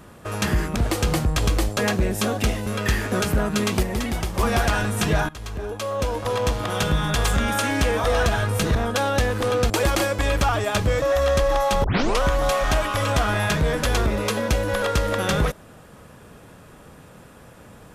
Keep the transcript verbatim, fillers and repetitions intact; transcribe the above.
It's okay, don't stop me again. Oh yeah, dance ya. See see yeah, oh yeah, dance ya. Oh yeah, baby, fire, baby. Oh, baby, fire, baby.